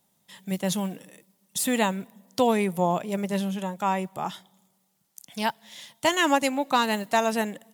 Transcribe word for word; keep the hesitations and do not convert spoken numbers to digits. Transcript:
mitä sun sydän toivoo ja mitä sun sydän kaipaa. Ja tänään mä otin mukaan tänne tällaisen